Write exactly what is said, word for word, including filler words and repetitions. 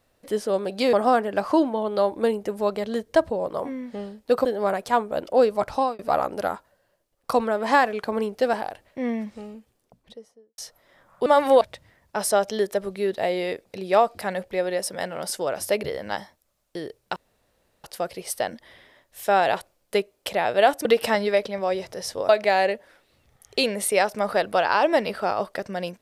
Lite så med Gud, man har en relation med honom men inte vågar lita på honom. Mm. Mm. Då kommer det vara kampen. Oj, vart har vi varandra? Kommer han vara här eller kommer han inte vara här? Mm. Mm. Precis. Och man vårt, alltså att lita på Gud är ju, eller jag kan uppleva det som en av de svåraste grejerna i att, att vara kristen. För att det kräver att, och det kan ju verkligen vara jättesvårt. Jag vågar inse att man själv bara är människa och att man inte